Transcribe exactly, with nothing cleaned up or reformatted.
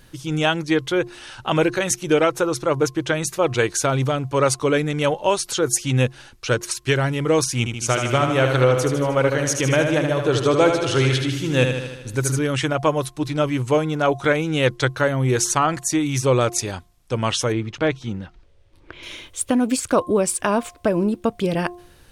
Xinjiang, gdzie czy amerykański doradca do spraw bezpieczeństwa Jake Sullivan po raz kolejny miał ostrzec Chiny przed wspieraniem Rosji. Sullivan, jak relacjonują amerykańskie media, miał też dodać, że jeśli Chiny zdecydują się na pomoc Putinowi w wojnie na Ukrainie, czekają je sankcje i izolacja. Tomasz Sajewicz, Pekin. Stanowisko U S A w pełni popiera